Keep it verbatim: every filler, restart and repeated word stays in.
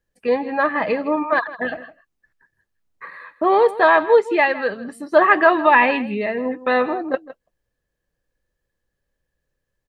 كريم دي نوعها ايه هم؟ هم ما استوعبوش يعني، ب- بس بصراحة جاوبوا عادي يعني، فاهمة.